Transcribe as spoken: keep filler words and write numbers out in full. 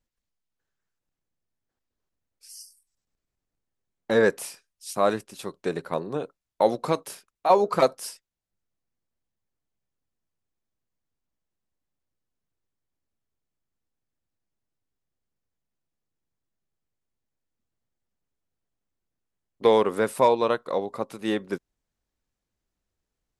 Evet. Salih de çok delikanlı. Avukat. Avukat. Doğru. Vefa olarak avukatı diyebiliriz.